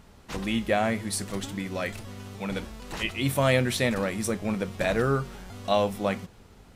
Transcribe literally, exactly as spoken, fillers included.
the lead guy who's supposed to be like one of the, if I understand it right, he's like one of the better of like